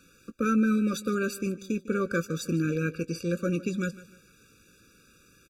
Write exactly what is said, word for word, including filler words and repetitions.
Πάμε όμως τώρα στην Κύπρο, καθώς στην άλλη άκρη της τηλεφωνικής μας